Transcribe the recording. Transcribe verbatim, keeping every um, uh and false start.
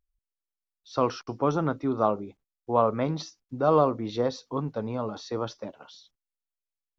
Se'l suposa natiu d'Albi, o almenys de l'Albigès on tenia les seves terres.